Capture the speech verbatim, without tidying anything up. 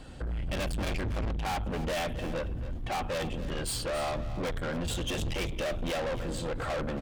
and that's measured from the top of the deck to the top edge of this uh, wicker, and this is just taped up yellow because this is a carbon